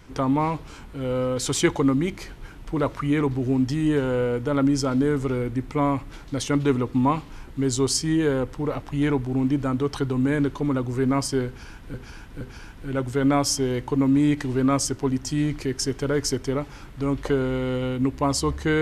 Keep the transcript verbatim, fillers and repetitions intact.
notamment euh, socio-économiques, pour appuyer le Burundi euh, dans la mise en œuvre du plan national de développement, mais aussi euh, pour appuyer le Burundi dans d'autres domaines comme la gouvernance, euh, la gouvernance économique, la gouvernance politique, et cetera, et cetera. Donc euh, nous pensons que